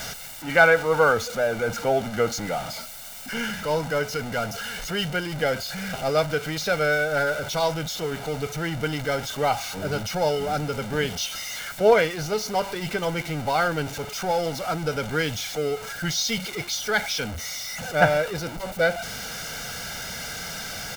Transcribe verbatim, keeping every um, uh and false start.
You got it reversed, man. That's Golden Goats and Guns. Gold Goats and Guns. Three Billy Goats. I love that. We used to have a, a, a childhood story called The Three Billy Goats Gruff mm-hmm. and a troll under the bridge. Boy, is this not the economic environment for trolls under the bridge for who seek extraction? Uh, is it not that?